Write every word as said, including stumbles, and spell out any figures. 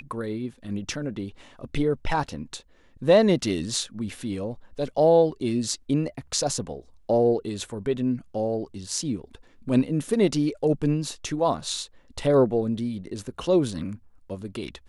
grave, and eternity appear patent, then it is, we feel, that all is inaccessible, all is forbidden, all is sealed. When infinity opens to us, terrible indeed is the closing of the gate.